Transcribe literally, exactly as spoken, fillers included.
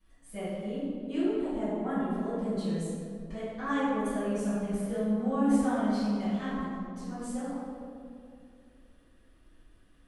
said he. "You have had wonderful adventures, but I will tell you something still more astonishing that happened to myself."